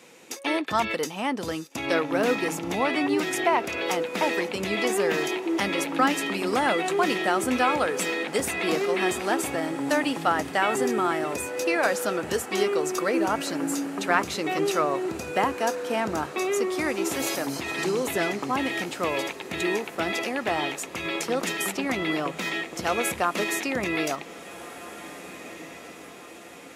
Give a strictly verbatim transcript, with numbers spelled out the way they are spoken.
and confident handling, the Rogue is more than you expect and everything you deserve, and is priced below twenty thousand dollars. This vehicle has less than thirty-five thousand miles. Here are some of this vehicle's great options: traction control, backup camera, security system, dual zone climate control, dual front airbags, tilt steering wheel, telescopic steering wheel,